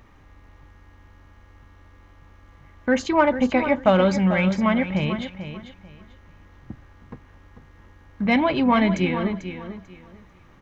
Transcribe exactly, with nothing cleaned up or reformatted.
First, you want to pick out your photos and arrange them on your page. Then what you want to do